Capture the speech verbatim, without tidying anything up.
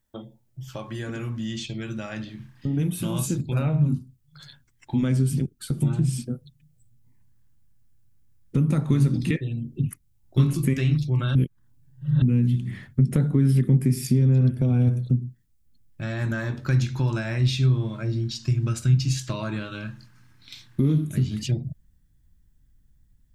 O Fabiano era o bicho, é verdade. Não lembro se você Nossa, como, tava, como, mas eu sei que isso ah, acontecia. Tanta coisa, muito porque tempo. quanto Quanto tempo, tempo, né? né? Verdade. Tanta coisa que acontecia, né, naquela época. É, na época de colégio a gente tem bastante história, né? A Puta, gente